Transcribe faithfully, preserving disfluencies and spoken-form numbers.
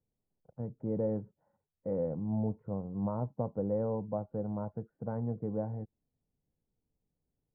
eh, quieres eh, mucho más papeleo, va a ser más extraño que viajes.